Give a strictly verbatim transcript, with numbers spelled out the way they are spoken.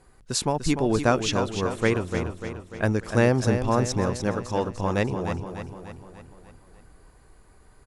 The small people without shells were afraid of them, and the clams and pond snails never called upon anyone.